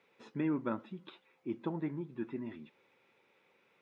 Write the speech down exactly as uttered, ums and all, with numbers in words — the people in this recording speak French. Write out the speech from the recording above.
Smeo benthique est endémique de Tenerife.